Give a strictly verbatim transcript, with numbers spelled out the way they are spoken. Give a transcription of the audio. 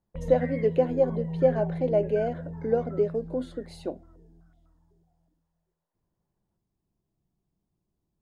Il servit de carrière de pierre après la guerre lors des reconstructions.